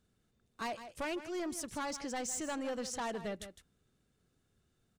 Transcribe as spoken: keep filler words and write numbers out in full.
I frankly am surprised because I sit on the other side of that